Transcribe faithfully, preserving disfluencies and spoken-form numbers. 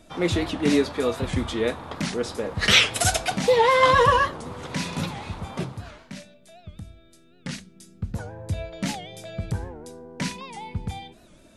Make sure you keep your ears peeled for the future, yeah? Respect. Yeah.